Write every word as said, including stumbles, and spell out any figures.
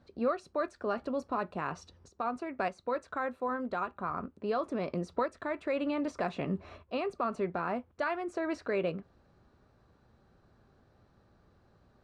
Your Sports Collectibles podcast, sponsored by sports card forum dot com, the ultimate in sports card trading and discussion, and sponsored by Diamond Service Grading.